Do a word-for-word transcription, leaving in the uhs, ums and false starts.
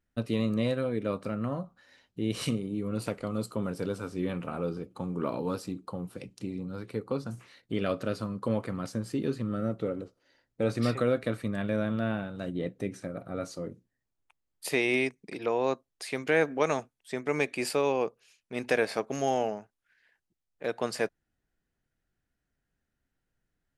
Una tiene dinero y la otra no. Y, y uno saca unos comerciales así bien raros, de, con globos y confetis y no sé qué cosa. Y la otra son como que más sencillos y más naturales. Pero sí me Sí. acuerdo que al final le dan la, la Jetex a la, a la Zoe. Sí, y luego siempre, bueno, siempre me quiso, me interesó como el concepto